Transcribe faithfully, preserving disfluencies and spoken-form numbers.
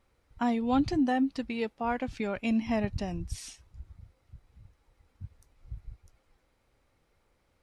I wanted them to be a part of your inheritance.